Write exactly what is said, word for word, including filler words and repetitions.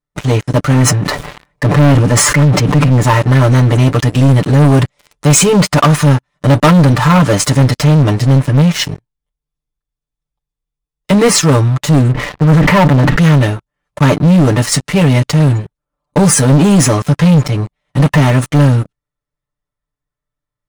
Play for the present. Compared with the scanty pickings I had now and then been able to glean at Lowood, they seemed to offer an abundant harvest of entertainment and information. In this room, too, there was a cabinet piano, quite new and of superior tone, also an easel for painting, and a pair of globes.